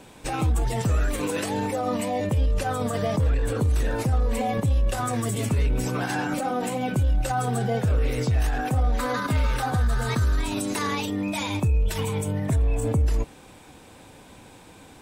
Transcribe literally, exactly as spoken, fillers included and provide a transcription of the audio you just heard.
Go ahead, be gone with it. Go ahead, be gone with it. Make me smile. Go ahead, be gone with it. Go ahead, child. Go ahead, be gone with it. I like that.